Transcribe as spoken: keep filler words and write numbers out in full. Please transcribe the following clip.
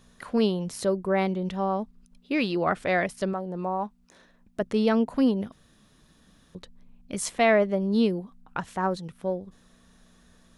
Queen, so grand and tall, here you are fairest among them all. But the young queen is fairer than you a thousandfold.